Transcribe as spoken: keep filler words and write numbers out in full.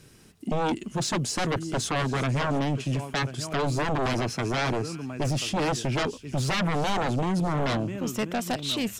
E você observa que o pessoal agora realmente, de fato, está usando mais essas áreas? Existia isso? Já usavam menos mesmo ou não? Você está certíssimo.